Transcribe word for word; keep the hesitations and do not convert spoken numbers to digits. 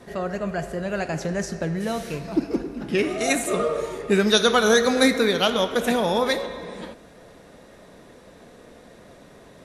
Por favor de complacerme con la canción del Superbloque. ¿Qué es eso? Ese muchacho parece como que si estuviera loco, ese joven.